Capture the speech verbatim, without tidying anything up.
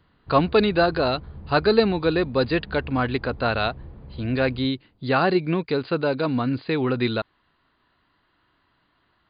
ಕಂಪನಿದಾಗ ಹಗಲೆ ಮುಗಲೆ budget cut ಮಾಡ್ಲಿಕತ್ತಾರ, ಹಿಂಗಾಗಿ ಯಾರಿಗ್ನೂ ಕೆಲ್ಸದಾಗ ಮನ್ಸೇ ಉಳದಿಲ್ಲ.